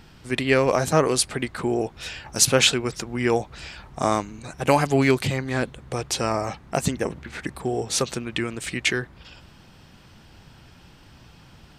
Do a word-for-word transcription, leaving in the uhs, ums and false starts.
video. I thought it was pretty cool, especially with the wheel. Um, I don't have a wheel cam yet, but uh, I think that would be pretty cool, something to do in the future.